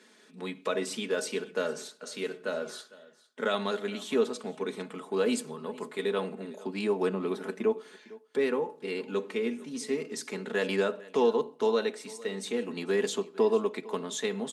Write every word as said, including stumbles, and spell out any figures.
muy parecida a ciertas, a ciertas ramas religiosas, como por ejemplo el judaísmo, ¿no? Porque él era un, un judío, bueno, luego se retiró, pero eh, lo que él dice es que en realidad todo, toda la existencia, el universo, todo lo que conocemos,